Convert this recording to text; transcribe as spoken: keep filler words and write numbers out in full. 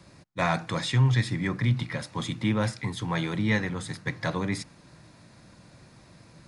La actuación recibió críticas positivas en su mayoría de los espectadores.